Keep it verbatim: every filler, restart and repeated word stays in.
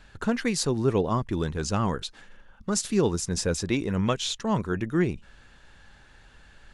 countries so little opulent as ours must feel this necessity in a much stronger degree.